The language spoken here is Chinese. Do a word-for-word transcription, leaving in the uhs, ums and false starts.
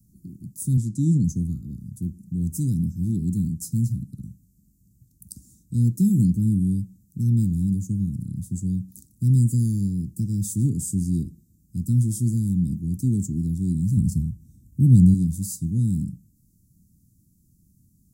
算是第一种说法吧，就我自己感觉还是有一点牵强的。呃，第二种关于拉面来源的说法呢，是说拉面在大概十九世纪，呃，当时是在美国帝国主义的这个影响下，日本的饮食习惯